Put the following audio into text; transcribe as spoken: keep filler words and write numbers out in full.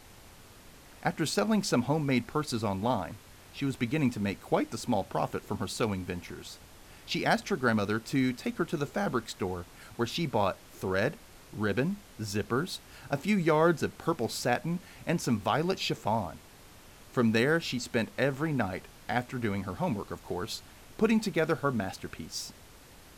After selling some homemade purses online, she was beginning to make quite the small profit from her sewing ventures. She asked her grandmother to take her to the fabric store, where she bought thread, ribbon, zippers, a few yards of purple satin, and some violet chiffon. From there, she spent every night, after doing her homework of course, putting together her masterpiece.